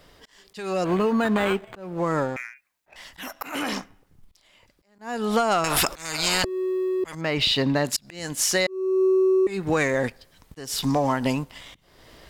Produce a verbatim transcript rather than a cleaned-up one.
to illuminate the world. And I love our information that's being said everywhere this morning.